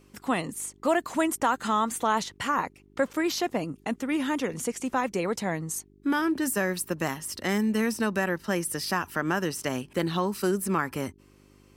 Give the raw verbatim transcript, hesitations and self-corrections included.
Quince. Go to quince.com slash pack for free shipping and three sixty-five day returns. Mom deserves the best, and there's no better place to shop for Mother's Day than Whole Foods Market.